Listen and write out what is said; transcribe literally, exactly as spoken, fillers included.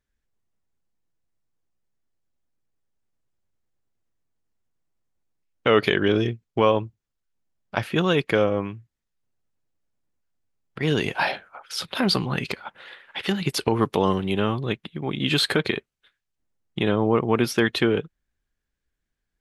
Okay, really? Well, I feel like um really I sometimes I'm like I feel like it's overblown, you know? Like you, you just cook it. You know, what what is there to it?